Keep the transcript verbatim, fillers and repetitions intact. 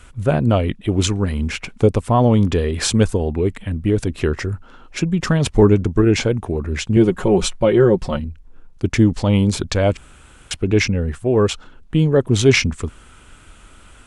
That night, it was arranged that the following day Smith Oldwick and Bertha Kircher should be transported to British headquarters near the coast by aeroplane, the two planes attached to the expeditionary force being requisitioned for